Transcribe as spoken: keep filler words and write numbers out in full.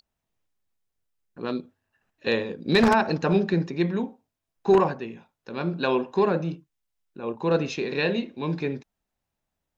تمام. آه، منها انت ممكن تجيب له كوره هديه. تمام. لو الكوره دي لو الكوره دي شيء غالي، ممكن